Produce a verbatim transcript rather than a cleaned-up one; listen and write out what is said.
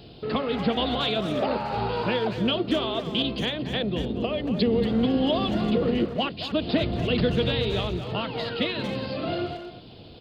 Courage of a lion. There's no job he can't handle. I'm doing laundry. Watch The Tick later today on Fox Kids.